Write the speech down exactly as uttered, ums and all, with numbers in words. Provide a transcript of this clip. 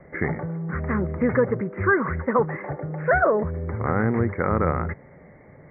Sounds too good to be true, so true. Finally caught on.